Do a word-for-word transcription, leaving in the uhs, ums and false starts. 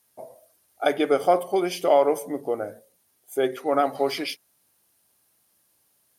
اگه بخواد خودش تعارف میکنه. فکر کنم خوشش